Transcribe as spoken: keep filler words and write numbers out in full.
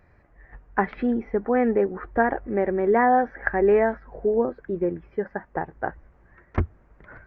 Allí se pueden degustar mermeladas, jaleas, jugos y deliciosas tartas.